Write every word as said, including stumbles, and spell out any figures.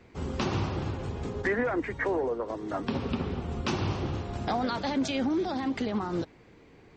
Bilirəm ki, kör olacağam mən. Onun adı həm Ceyhundur, həm Klimandır.